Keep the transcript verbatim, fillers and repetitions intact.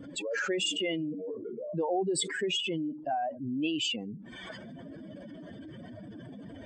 Christian, the oldest Christian uh, nation.